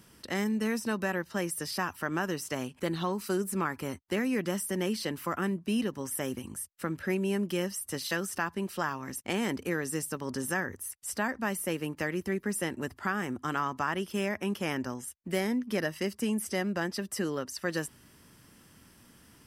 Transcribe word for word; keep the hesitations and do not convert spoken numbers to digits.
And there's no better place to shop for Mother's Day than Whole Foods Market. They're your destination for unbeatable savings. From premium gifts to show-stopping flowers and irresistible desserts. Start by saving thirty-three percent with Prime on all body care and candles. Then get a fifteen stem bunch of tulips for just